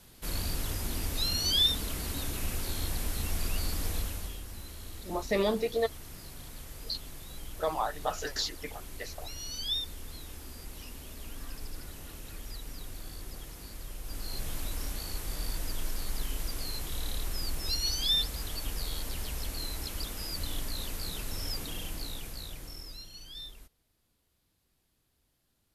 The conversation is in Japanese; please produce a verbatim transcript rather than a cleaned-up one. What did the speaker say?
まあ、専門的ながもありますしって感じですか。